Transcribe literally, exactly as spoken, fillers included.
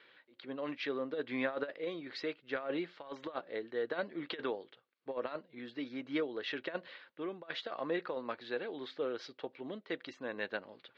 iki bin on üç yılında dünyada en yüksek cari fazla elde eden ülkede oldu. Bu oran yüzde yediye ulaşırken durum başta Amerika olmak üzere uluslararası toplumun tepkisine neden oldu.